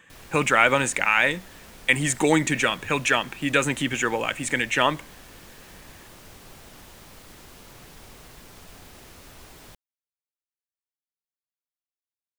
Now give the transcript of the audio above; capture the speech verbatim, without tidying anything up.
he'll drive on his guy, and he's going to jump. He'll jump. He doesn't keep his dribble alive. He's going to jump.